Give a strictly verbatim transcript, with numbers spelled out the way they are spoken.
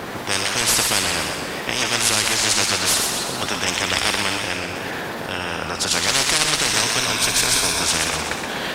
dan Stefania. Yang akan saja is not to thank Herman and uh, dat soort zaken. En elkaar moeten helpen om succesvol te zijn ook.